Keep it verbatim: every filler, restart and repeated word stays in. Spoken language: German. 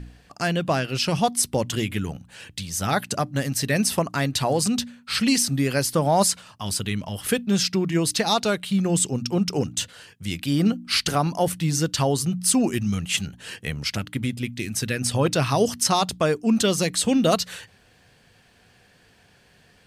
Eine bayerische Hotspot-Regelung. Die sagt, ab einer Inzidenz von tausend schließen die Restaurants, außerdem auch Fitnessstudios, Theater, Kinos und, und, und. Wir gehen stramm auf diese tausend zu in München. Im Stadtgebiet liegt die Inzidenz heute hauchzart bei unter sechshundert.